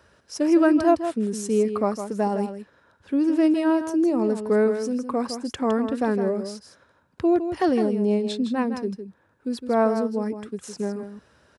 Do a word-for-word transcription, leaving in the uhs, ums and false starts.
So he went up from the sea across the valley, through the vineyards and the olive groves and across the torrent of Aneros, toward Pelion the ancient mountain, whose brows are white with snow.